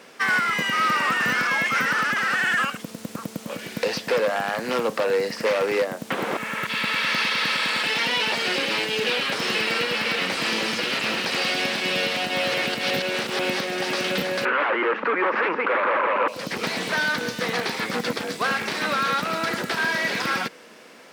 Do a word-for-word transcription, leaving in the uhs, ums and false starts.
Espera, no lo pares todavía. Radio Estudio cinco.